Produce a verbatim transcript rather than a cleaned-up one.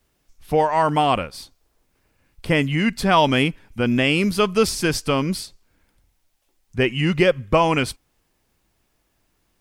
for armadas. Can you tell me the names of the systems that you get bonus